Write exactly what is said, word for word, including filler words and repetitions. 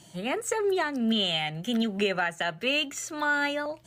Handsome young man, can you give us a big smile?